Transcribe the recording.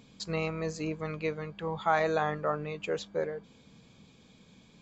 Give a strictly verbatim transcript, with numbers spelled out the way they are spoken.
Its name is even given to high land or nature spirit.